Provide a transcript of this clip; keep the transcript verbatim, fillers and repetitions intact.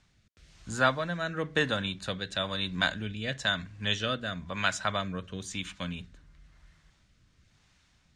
زبان من را بدانید تا بتوانید معلولیتم، نژادم و مذهبم را توصیف کنید.